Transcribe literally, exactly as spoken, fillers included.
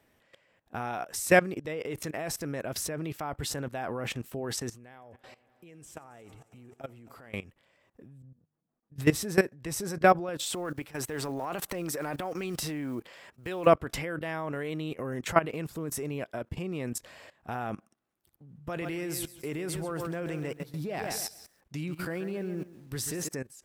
Uh, seventy. They, it's an estimate of seventy-five percent of that Russian force is now inside of Ukraine. This is a this is a double-edged sword because there's a lot of things, and I don't mean to build up or tear down or any or try to influence any opinions, um, but, but it is it is, it is worth, worth noting that yes, the Ukrainian resistance